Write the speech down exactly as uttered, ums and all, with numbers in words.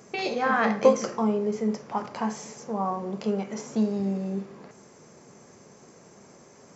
Yeah, book or you listen to podcasts while looking at the sea.